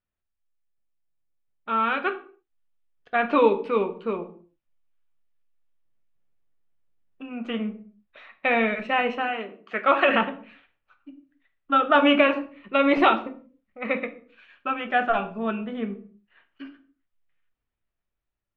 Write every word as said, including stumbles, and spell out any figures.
อ๋อก็อ่ะถูกถูกถูกอืมจริงเออใช่ใช่แต่ก็นะเราเรามีกันเรามีสองเรามีกันสองคนพี่พิมพ์